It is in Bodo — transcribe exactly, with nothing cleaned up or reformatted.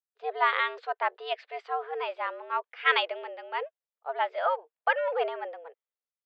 जेब्ला आं शताब्दी एक्सप्रेसआव होनाय जामुंआव खानायदों मोनदोंमोन अब्ला जोबोद मुगैनाय मोनदोंमोन।